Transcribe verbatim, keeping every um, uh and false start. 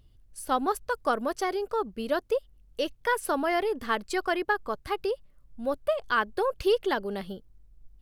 ସମସ୍ତ କର୍ମଚାରୀଙ୍କ ବିରତି ଏକା ସମୟରେ ଧାର୍ଯ୍ୟ କରିବା କଥାଟି ମୋତେ ଆଦୌ ଠିକ୍ ଲାଗୁନାହିଁ।